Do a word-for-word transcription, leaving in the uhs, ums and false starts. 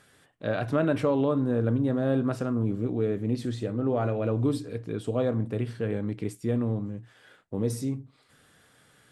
آه، اتمنى ان شاء الله ان لامين يامال مثلا ويف- وفينيسيوس يعملوا على ولو جزء صغير من تاريخ آه، كريستيانو وم- وميسي.